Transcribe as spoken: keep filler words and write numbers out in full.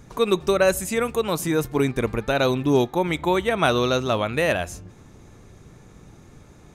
conductoras se hicieron conocidas por interpretar a un dúo cómico llamado Las Lavanderas.